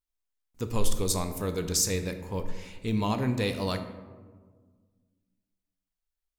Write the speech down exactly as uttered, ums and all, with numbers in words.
The post goes on further to say that, quote, a modern-day elect